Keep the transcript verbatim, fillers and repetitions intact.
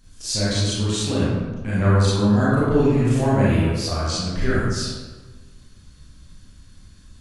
Sexes were slim, and there was a remarkable uniformity of size and appearance.